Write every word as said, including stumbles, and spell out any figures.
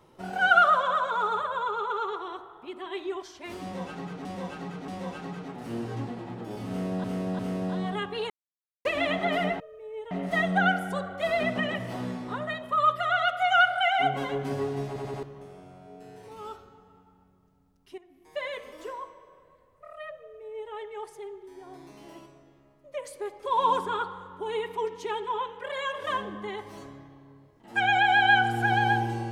Io scendo a rapire del dar sottile alle infocate orrene, ma che veggio remira il mio sembiante dispettosa, poi fugge a nombre errante.